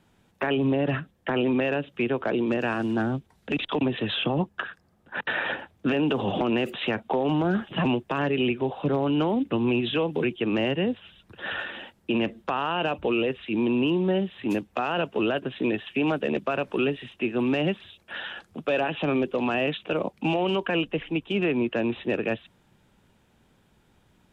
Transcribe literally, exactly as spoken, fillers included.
Καλημέρα, καλημέρα Σπύρο, καλημέρα Άννα. Βρίσκομαι σε σοκ. Δεν το έχω χωνέψει ακόμα. Θα μου πάρει λίγο χρόνο, νομίζω, μπορεί και μέρες. Είναι πάρα πολλές οι μνήμες, είναι πάρα πολλά τα συναισθήματα, είναι πάρα πολλές οι στιγμές που περάσαμε με το μαέστρο. Μόνο καλλιτεχνική δεν ήταν η συνεργασία.